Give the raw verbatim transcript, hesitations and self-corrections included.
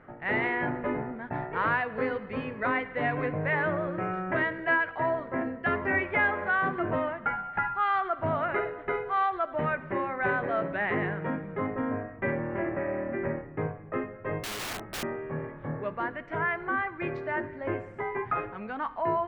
And I will be right there with bells when that old conductor yells, all aboard, all aboard, all aboard for Alabama. Well, by the time I reach that place, I'm gonna